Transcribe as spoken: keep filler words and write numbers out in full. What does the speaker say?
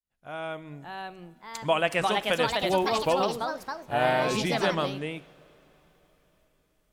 Um, um, bon, la question bon, qu'il fallait que je pose, pose, pose, pose, pose. Euh, j'ai dit à un moment donné